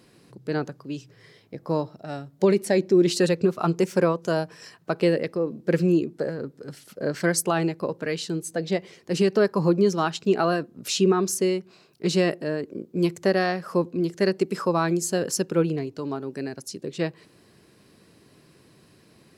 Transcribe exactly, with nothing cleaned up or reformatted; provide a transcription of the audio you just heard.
skupina takových jako uh, policajtů, když to řeknu v antifraud, uh, pak je jako první uh, first line jako operations, takže, takže je to jako hodně zvláštní, ale všímám si, že uh, některé, cho, některé typy chování se, se prolínají tou mladou generací, takže